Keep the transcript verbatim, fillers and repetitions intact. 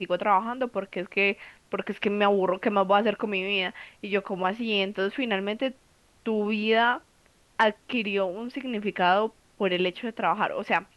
sigo trabajando porque es que, porque es que me aburro, ¿qué más voy a hacer con mi vida? Y yo, ¿cómo así? Entonces finalmente tu vida adquirió un significado por el hecho de trabajar. O sea,